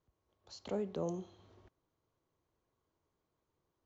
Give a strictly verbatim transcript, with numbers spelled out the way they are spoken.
построить дом